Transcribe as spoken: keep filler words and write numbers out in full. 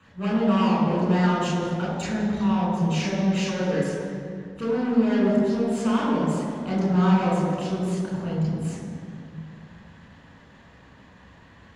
One and all they lounged with upturned palms and shrugging shoulders, filling the air with keen sighs and denials of Keith's acquaintance.